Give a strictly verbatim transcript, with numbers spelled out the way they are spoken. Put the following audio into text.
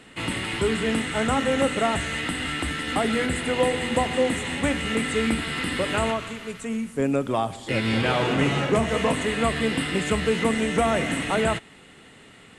Losing and having a thrash. I used to open bottles with me teeth, but now I keep me teeth in a glass. And now me rocker box is knocking, me something's running dry. I have